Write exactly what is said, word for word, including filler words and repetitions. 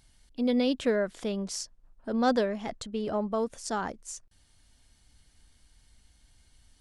In the nature of things, her mother had to be on both sides.